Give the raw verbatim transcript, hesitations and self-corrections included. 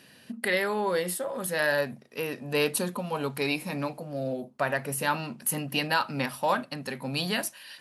Creo eso, o sea, eh, de hecho es como lo que dije, ¿no? Como para que sea, se entienda mejor, entre comillas.